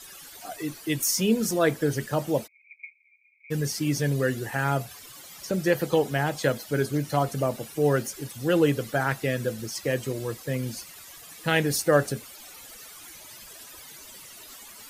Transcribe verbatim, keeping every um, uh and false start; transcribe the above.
uh, it, it seems like there's a couple of in the season where you have some difficult matchups, but as we've talked about before, it's it's really the back end of the schedule where things kind of start to